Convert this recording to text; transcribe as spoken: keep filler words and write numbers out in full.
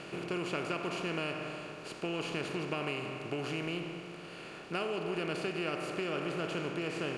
ktorú však započneme spoločne službami Božími. Na úvod budeme sedieť spievať vyznačenú pieseň